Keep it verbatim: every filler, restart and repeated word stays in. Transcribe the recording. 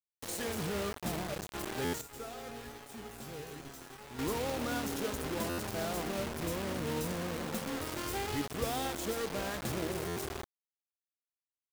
In her eyes, they started to fade. Romance just walked out the door. He brought her back home.